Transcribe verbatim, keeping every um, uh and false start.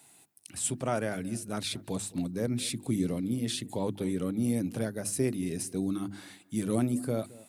suprarealist, dar și postmodern, și cu ironie și cu autoironie. Întreaga serie este una ironică,